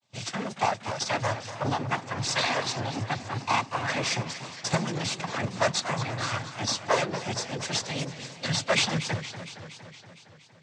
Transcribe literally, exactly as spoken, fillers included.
What's going on is fun, it's interesting, especially